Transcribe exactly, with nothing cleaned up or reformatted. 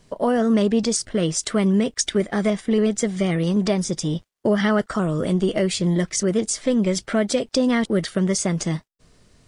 Oil may be displaced when mixed with other fluids of varying density, or how a coral in the ocean looks with its fingers projecting outward from the center.